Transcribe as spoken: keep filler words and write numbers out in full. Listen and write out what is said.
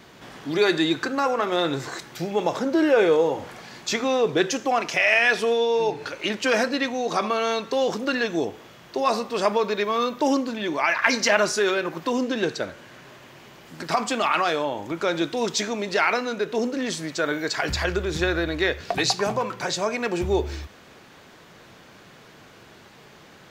우리가 이제 이게 끝나고 나면 두부 막 흔들려요. 지금 몇 주 동안 계속 음. 일조 해드리고 가면은 또 흔들리고 또 와서 또 잡아드리면 또 흔들리고 아, 아 이제 알았어요 해놓고 또 흔들렸잖아요. 다음 주는 안 와요. 그러니까 이제 또 지금 이제 알았는데 또 흔들릴 수도 있잖아요. 그러니까 잘, 잘 들으셔야 되는 게 레시피 한번 다시 확인해 보시고